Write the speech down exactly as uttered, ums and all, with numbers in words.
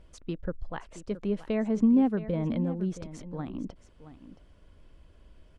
be perplexed if the affair has never been in the least explained.